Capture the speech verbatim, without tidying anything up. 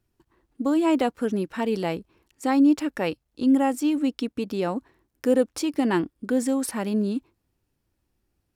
बै आयदाफोरनि फारिलाइ जायनि थाखाय इंराजि विकिपीडियाव गोरोबथि गोनां गोजौ सारिनि